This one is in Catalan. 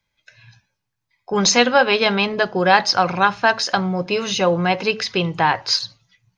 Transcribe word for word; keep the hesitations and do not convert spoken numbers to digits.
Conserva bellament decorats els ràfecs amb motius geomètrics pintats.